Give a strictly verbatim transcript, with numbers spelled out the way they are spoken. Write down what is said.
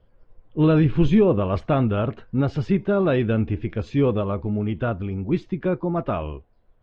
La difusió de l'estàndard necessita la identificació de la comunitat lingüística com a tal.